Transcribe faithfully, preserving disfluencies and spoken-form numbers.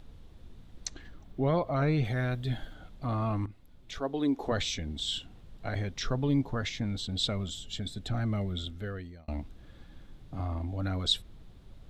Well, I had um, troubling questions. I had troubling questions since I was since the time I was very young. Um, when I was